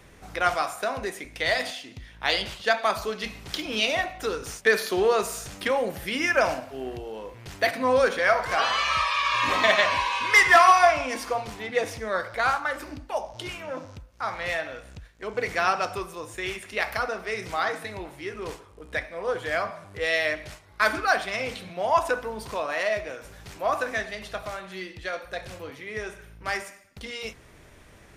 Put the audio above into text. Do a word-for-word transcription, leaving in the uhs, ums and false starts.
gravação desse cast, a gente já passou de quinhentas pessoas que ouviram o Tecnologel, cara. É, milhões, como diria o senhor K, mas um pouquinho a menos. E obrigado a todos vocês que a cada vez mais têm ouvido o Tecnologel. É, ajuda a gente, mostra para uns colegas, mostra que a gente está falando de, de tecnologias, mas que